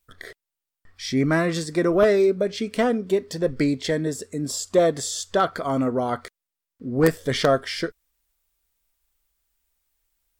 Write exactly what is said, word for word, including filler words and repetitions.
She manages to get away, but she can't get to the beach and is instead stuck on a rock with the shark sh-